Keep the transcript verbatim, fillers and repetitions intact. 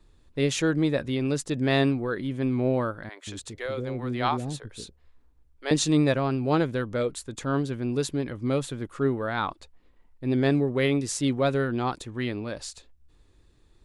They assured me that the enlisted men were even more anxious to go than were the officers, mentioning that on one of their boats the terms of enlistment of most of the crew were out, and the men were waiting to see whether or not to re-enlist.